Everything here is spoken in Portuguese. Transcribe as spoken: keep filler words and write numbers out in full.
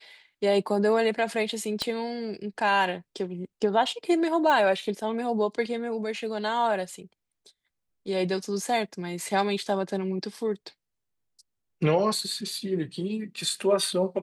E aí, quando eu olhei pra frente, assim, tinha um, um cara que eu, que eu achei que ia me roubar. Eu acho que ele só não me roubou porque meu Uber chegou na hora, assim. E aí deu tudo certo, mas realmente tava tendo muito furto. Nossa, Cecília, que, que situação